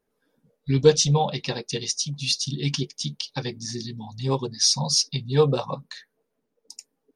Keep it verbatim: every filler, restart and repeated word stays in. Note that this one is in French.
Le bâtiment est caractéristique du style éclectique avec des éléments néo-Renaissance et néo-baroque.